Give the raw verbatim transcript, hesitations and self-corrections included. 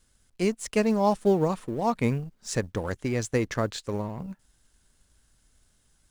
"It's getting awful rough walking," said Dorothy as they trudged along.